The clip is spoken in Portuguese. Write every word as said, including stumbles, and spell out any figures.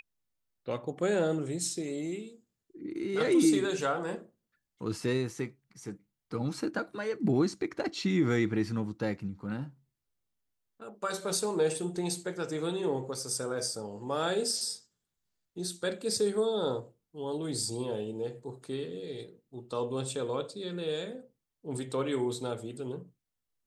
Tô acompanhando, venci E na torcida aí, já, né? você, você, você- então você tá com uma boa expectativa aí para esse novo técnico, né? Rapaz, para ser honesto, eu não tenho expectativa nenhuma com essa seleção, mas espero que seja uma, uma luzinha aí, né? Porque o tal do Ancelotti, ele é um vitorioso na vida, né?